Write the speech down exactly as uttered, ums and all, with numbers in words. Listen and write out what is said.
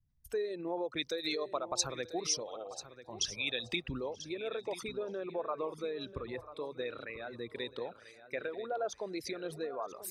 Este nuevo criterio para pasar de curso o conseguir el título viene recogido en el borrador del proyecto de Real Decreto que regula las condiciones de evaluación